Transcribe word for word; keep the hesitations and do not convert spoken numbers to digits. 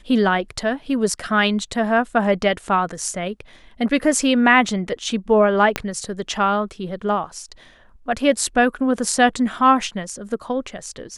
He liked her, he was kind to her for her dead father's sake, and because he imagined that she bore a likeness to the child he had lost. But he had spoken with a certain harshness of the Colchesters,